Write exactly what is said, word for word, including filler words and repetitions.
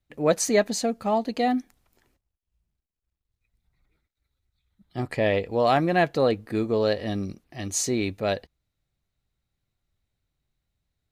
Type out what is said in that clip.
What's the episode called again? Okay, well, I'm gonna have to like Google it and and see, but